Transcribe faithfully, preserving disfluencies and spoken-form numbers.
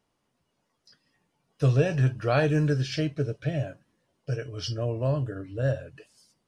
The lead had dried into the shape of the pen, but it was no longer lead.